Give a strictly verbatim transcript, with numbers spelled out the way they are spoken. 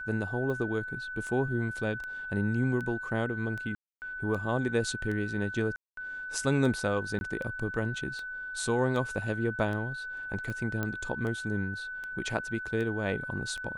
than the whole of the workers, before whom fled an innumerable crowd of monkeys, who were hardly their superiors in agility, slung themselves into the upper branches, sawing off the heavier boughs and cutting down the topmost limbs, which had to be cleared away on the spot.